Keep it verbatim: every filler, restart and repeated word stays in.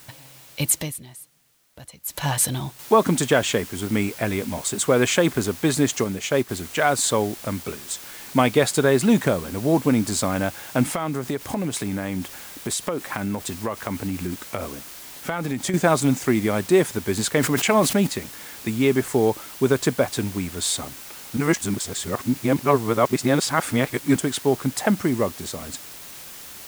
It's business, but it's personal. Welcome to Jazz Shapers with me, Elliot Moss. It's where the shapers of business join the shapers of jazz, soul and blues. My guest today is Luke Owen, award-winning designer and founder of the eponymously named bespoke hand-knotted rug company Luke Owen. Founded in two thousand three, the idea for the business came from a chance meeting the year before with a Tibetan weaver's son. To explore contemporary rug designs